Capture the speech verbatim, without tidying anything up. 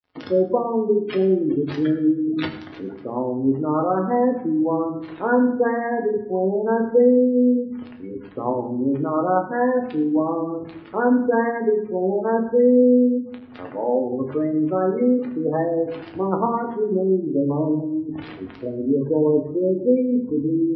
So found the change of dream. The song is not a happy one. I'm sad is when I sing. The song is not a happy one. I'm sad is when I sing. Of all the friends I used to have, my heart remains alone. There's plenty of joy still seems to be.